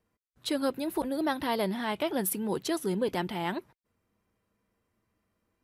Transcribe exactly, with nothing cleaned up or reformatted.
Trường hợp những phụ nữ mang thai lần hai cách lần sinh mổ trước dưới mười tám tháng.